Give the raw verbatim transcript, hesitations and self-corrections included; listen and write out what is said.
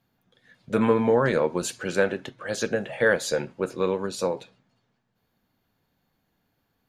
The memorial was presented to President Harrison with little result.